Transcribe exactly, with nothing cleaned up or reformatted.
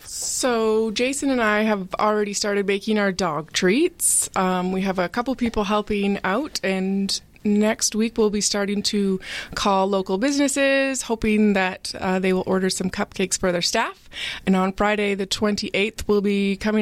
So Jason and I have already started making our dog treats. Um, we have a couple people helping out, and next week we'll be starting to call local businesses, hoping that uh, they will order some cupcakes for their staff. And on Friday the twenty-eighth, we'll be coming